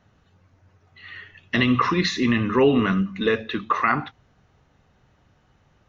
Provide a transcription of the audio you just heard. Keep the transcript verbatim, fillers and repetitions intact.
An increase in enrollment led to cramped